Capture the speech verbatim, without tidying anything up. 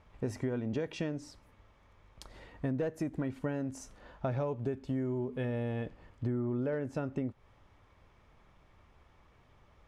S Q L injections. And that's it, my friends. I hope that you uh, do learn something